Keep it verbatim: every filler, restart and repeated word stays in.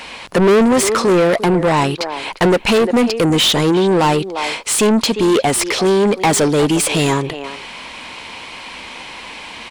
The moon was clear and bright, and the pavement in the shining light seemed to be as clean as a lady's hand.